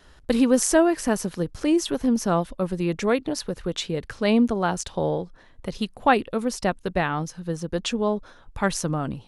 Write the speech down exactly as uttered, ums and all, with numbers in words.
But he was so excessively pleased with himself over the adroitness with which he had claimed the last hole that he quite overstepped the bounds of his habitual parsimony.